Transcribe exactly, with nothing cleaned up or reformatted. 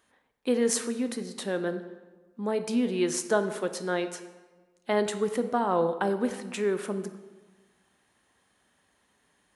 It is for you to determine. My duty is done for tonight. And with a bow, I withdrew from the